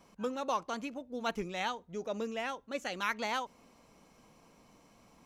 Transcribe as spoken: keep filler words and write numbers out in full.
มึงมาบอกตอนที่พวกกูมาถึงแล้วอยู่กับมึงแล้วไม่ใส่มาร์กแล้ว